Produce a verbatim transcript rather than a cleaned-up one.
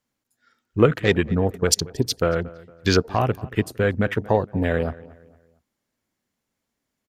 Located northwest of Pittsburgh, it is a part of the Pittsburgh metropolitan area.